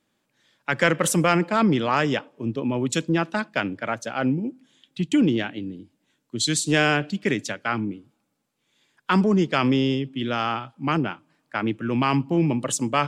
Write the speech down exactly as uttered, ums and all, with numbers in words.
agar persembahan kami layak untuk mewujud nyatakan kerajaan-Mu di dunia ini, khususnya di gereja kami. Ampuni kami bila mana kami belum mampu mempersembahkan